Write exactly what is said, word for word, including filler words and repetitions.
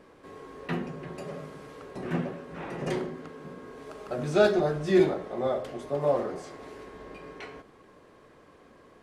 Обязательно отдельно она устанавливается.